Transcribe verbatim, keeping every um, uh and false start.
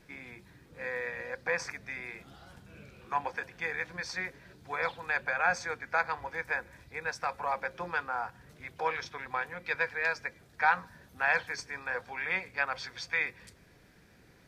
η ε, επέσχυτη νομοθετική ρύθμιση που έχουν περάσει ότι τάχα μου δήθεν είναι στα προαπαιτούμενα η πόλη του λιμανιού και δεν χρειάζεται καν να έρθει στην Βουλή για να ψηφιστεί